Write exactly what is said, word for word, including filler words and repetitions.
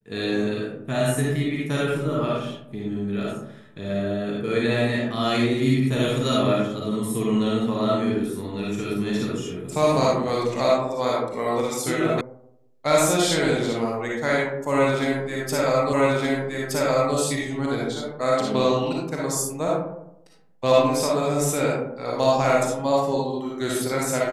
Ee, felsefi bir tarafı da var filmin biraz. Ee, Böyle hani ailevi bir tarafı da var. Adamın sorunlarını falan görüyorsun. Onları çözmeye çalışıyor. Tamam abi böyle rahatlığı vardır. Oraları söyleme. Ben sana şey önereceğim abi. Requiem for a Dream diye bir tane Arno, for a Dream diye bir tane Arno filmi önereceğim. Bence bağımlılık temasında bağımlı insanların nasıl e, ma hayatın mahvolduğunu gösteren sert